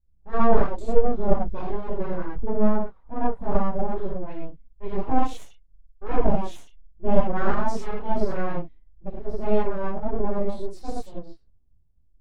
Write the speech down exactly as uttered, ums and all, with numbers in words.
Allora Gesù che tenere nell'alcuno una parola di noi, and I wish, I wish they had not as happy as I, because they are my own brothers and sisters.